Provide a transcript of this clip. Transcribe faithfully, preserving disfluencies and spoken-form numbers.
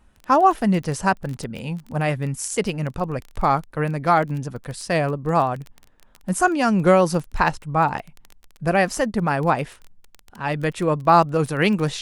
How often it has happened to me, when I have been sitting in a public park or in the gardens of a cursail abroad, and some young girls have passed by, that I have said to my wife, "I bet you a bob those are English